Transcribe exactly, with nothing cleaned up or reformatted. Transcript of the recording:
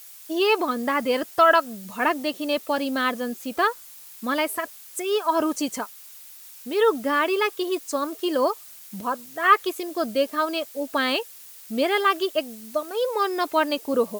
ए भन्दा धेर तडक भडक देखिने परिमार्जनसित मलाई साँच्चै अरुचि छ। मेरो गाडीलाई केही चम्किलो, भद्दा किसिमको देखाउने उपाय मेरा लागि एकदमै मन नपर्ने कुरो हो।